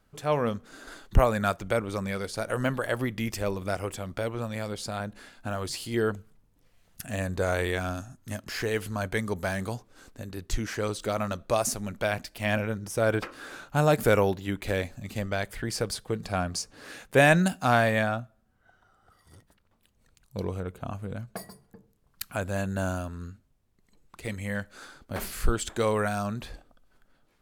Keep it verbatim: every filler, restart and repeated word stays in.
Hotel room, probably not. The bed was on the other side. I remember every detail of that hotel. Bed was on the other side, and I was here, and I uh, yeah, shaved my bingle bangle, then did two shows, got on a bus, and went back to Canada and decided I like that old U K, and came back three subsequent times. Then I, uh, a little hit of coffee there. I then um, came here, my first go-around